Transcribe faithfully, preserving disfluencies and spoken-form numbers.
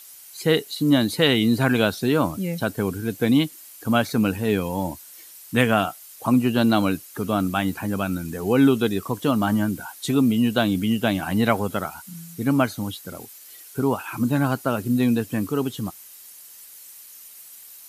새, 신년 새해 인사를 갔어요. 예. 자택으로. 그랬더니 그 말씀을 해요. 내가 광주 전남을 그동안 많이 다녀봤는데 원로들이 걱정을 많이 한다. 지금 민주당이 민주당이 아니라고 하더라. 음. 이런 말씀 하시더라고. 그리고 아무 데나 갔다가 김대중 대통령 끌어붙이면